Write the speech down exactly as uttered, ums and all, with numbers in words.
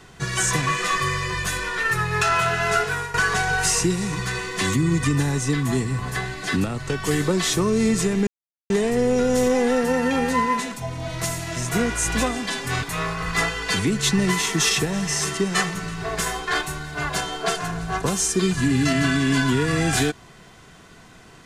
Все люди на земле, на такой большой земле, с детства вечно ищут счастья посредине земли.